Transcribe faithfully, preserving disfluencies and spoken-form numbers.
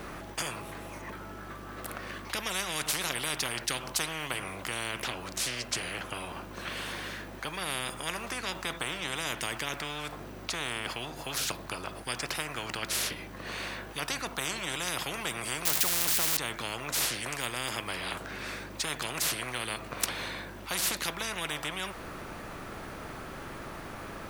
今日咧，我主題咧就係作精明嘅投資者哦。咁啊，我諗呢個嘅比喻咧，大家都即係好好熟噶啦，或者聽過好多次。嗱，呢個比喻咧，好明顯個中心就係講錢噶啦，係咪啊？即係講錢噶啦，係涉及咧我哋點樣